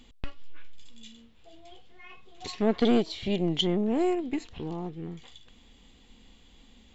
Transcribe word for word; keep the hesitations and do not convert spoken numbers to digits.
смотреть фильм джейн эйр бесплатно